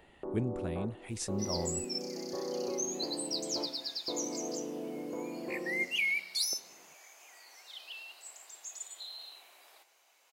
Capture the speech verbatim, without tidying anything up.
Gwynplaine hastened on.